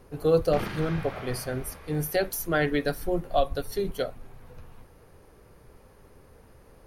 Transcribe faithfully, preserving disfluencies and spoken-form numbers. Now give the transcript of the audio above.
With the growth of human populations, insects might be the food of the future.